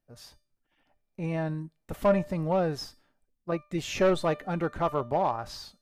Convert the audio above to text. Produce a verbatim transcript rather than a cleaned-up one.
this. And the funny thing was, like these shows like Undercover Boss